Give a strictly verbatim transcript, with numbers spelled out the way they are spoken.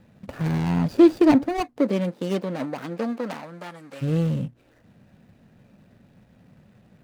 다 실시간 통역도 되는 기계도 나 뭐 안경도 나온다는데